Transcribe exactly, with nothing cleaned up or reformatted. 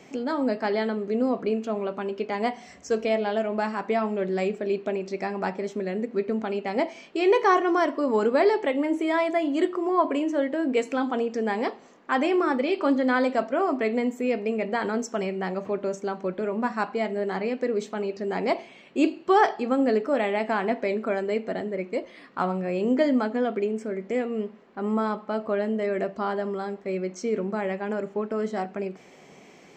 தான் அவங்க கல்யாணம் வினு அப்படின்றவங்கள பண்ணிக்கிட்டாங்க. ஸோ கேரளாவில் ரொம்ப ஹாப்பியாக அவங்களோட லைஃப்பை லீட் பண்ணிட்டு இருக்காங்க. பாக்கியலட்சுமிலேருந்து விட்டும் பண்ணிட்டாங்க. என்ன காரணமாக இருக்கும், ஒருவேளை ப்ரெக்னென்சியாக தான் இருக்குமோ அப்படின்னு சொல்லிட்டு கெஸ்ட்லாம் பண்ணிட்டு இருந்தாங்க. அதே மாதிரி கொஞ்சம் நாளைக்கு அப்புறம் ப்ரெக்னென்சி அப்படிங்கிறத அனௌன்ஸ் பண்ணியிருந்தாங்க. ஃபோட்டோஸ்லாம் போட்டு ரொம்ப ஹாப்பியாக இருந்தது. நிறைய பேர் விஷ் பண்ணிட்டு இருந்தாங்க. இப்போ இவங்களுக்கு ஒரு அழகான பெண் குழந்தை பிறந்திருக்கு. அவங்க எங்கள் மகள் அப்படின்னு சொல்லிட்டு அம்மா அப்பா குழந்தையோட பாதம்லாம் கை வச்சு ரொம்ப அழகான ஒரு ஃபோட்டோவை ஷேர் பண்ணியிருக்காங்க.